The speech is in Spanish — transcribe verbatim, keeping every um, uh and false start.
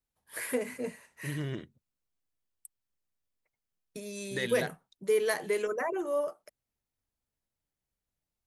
Y De la... bueno, de, la, de lo largo,